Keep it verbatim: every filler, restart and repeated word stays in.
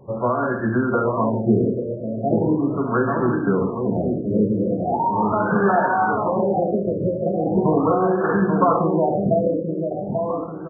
Fine, if you do that, I'll do it. We'll do some racial skills. Relax.